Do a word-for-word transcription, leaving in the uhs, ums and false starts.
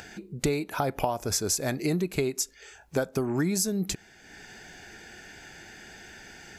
date hypothesis and indicates that the reason to